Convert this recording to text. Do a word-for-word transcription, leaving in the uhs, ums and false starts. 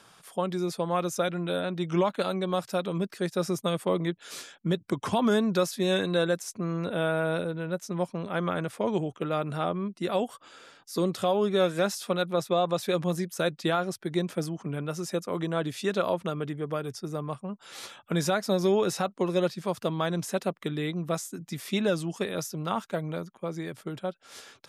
Freund dieses Formates seid und der die Glocke angemacht hat und mitkriegt, dass es neue Folgen gibt, mitbekommen, dass wir in der letzten, äh, in den letzten Wochen einmal eine Folge hochgeladen haben, die auch so ein trauriger Rest von etwas war, was wir im Prinzip seit Jahresbeginn versuchen. Denn das ist jetzt original die vierte Aufnahme, die wir beide zusammen machen. Und ich sag's mal so, es hat wohl relativ oft an meinem Setup gelegen, was die Fehlersuche erst im Nachgang quasi erfüllt hat.